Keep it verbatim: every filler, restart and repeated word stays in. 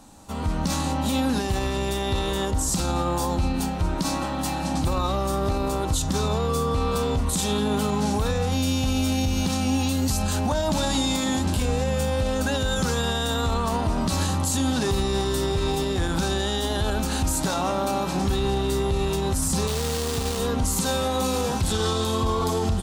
You let so much go to waste. When will you get around to live and stop missing? So don't